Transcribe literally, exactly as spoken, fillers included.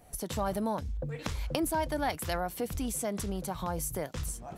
to try them on. Inside the legs, there are fifty centimeter high stilts.